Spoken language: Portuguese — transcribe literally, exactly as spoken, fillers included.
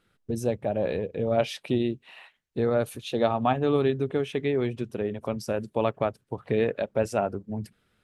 Pois é, cara, eu eu acho que eu eh, chegava mais dolorido do que eu cheguei hoje do treino, quando saí do polo aquático, porque é pesado, muito